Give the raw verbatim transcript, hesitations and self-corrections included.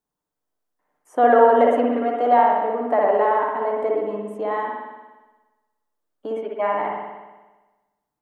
Solo le- simplemente le va a preguntar a la, a la inteligencia y se quedará.